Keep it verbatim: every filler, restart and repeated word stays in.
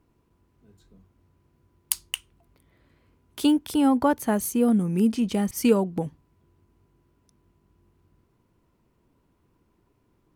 Kínkín ọgọ́ta sí ọ̀nà méjì já sí ọgbọ̀n.